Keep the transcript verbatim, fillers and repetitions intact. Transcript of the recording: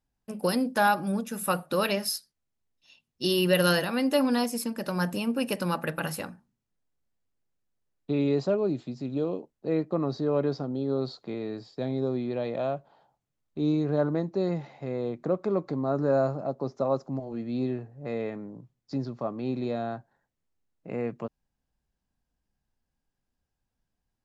en cuenta muchos factores y verdaderamente es una decisión que toma tiempo y que toma preparación. Y es algo difícil. Yo he conocido varios amigos que se han ido a vivir allá y realmente eh, creo que lo que más le ha, ha costado es como vivir em, sin su familia, eh, pues